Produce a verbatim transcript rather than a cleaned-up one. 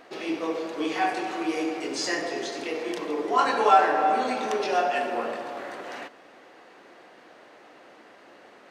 People, we have to create incentives to get people to want to go out and really do a job and work.